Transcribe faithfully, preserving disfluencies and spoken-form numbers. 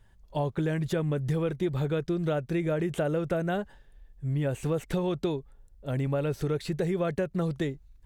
ऑकलँडच्या मध्यवर्ती भागातून रात्री गाडी चालवताना मी अस्वस्थ होतो आणि मला सुरक्षितही वाटत नव्हते.